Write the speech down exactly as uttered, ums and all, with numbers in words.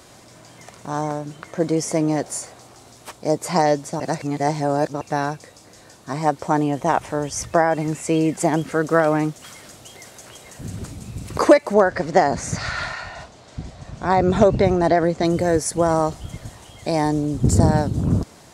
uh, producing its its heads. Back. I have plenty of that for sprouting seeds and for growing. Quick work of this. I'm hoping that everything goes well, and uh,